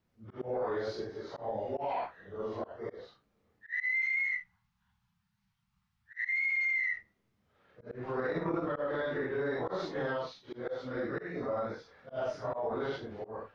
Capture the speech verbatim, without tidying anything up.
glorious, it's called a walk. It goes like this. And if we're able to prevent you doing worse gas to estimate reading about it, that's all we're listening for.